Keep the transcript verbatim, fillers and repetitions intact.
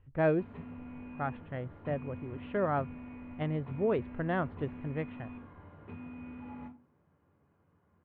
Ghost, Crosstray said what he was sure of, and his voice pronounced his conviction.